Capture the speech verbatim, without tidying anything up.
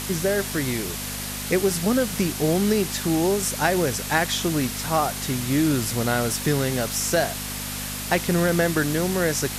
is there for you. It was one of the only tools I was actually taught to use when I was feeling upset. I can remember numerous